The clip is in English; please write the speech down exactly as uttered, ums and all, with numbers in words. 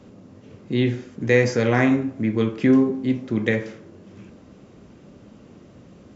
if there's a line we will queue it to death